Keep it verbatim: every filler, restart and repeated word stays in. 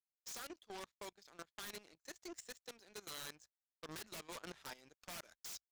SunTour focused on refining existing systems and designs for mid-level and high-end products.